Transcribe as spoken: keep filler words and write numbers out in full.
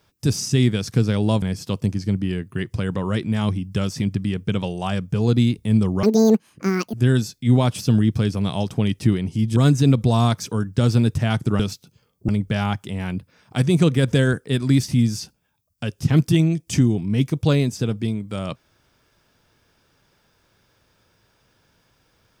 to say this because I love him. I still think he's going to be a great player, but right now he does seem to be a bit of a liability in the run game. Uh, There's you watch some replays on the all twenty-two, and he just runs into blocks or doesn't attack the run, just running back, and I think he'll get there. At least he's attempting to make a play instead of being the